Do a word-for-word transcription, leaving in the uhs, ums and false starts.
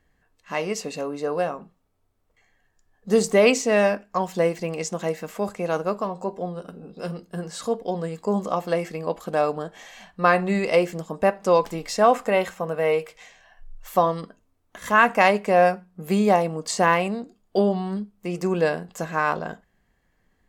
Hij is er sowieso wel. Dus deze aflevering is nog even... Vorige keer had ik ook al een, kop onder, een, een schop onder je kont aflevering opgenomen. Maar nu even nog een pep talk die ik zelf kreeg van de week. Van ga kijken wie jij moet zijn om die doelen te halen.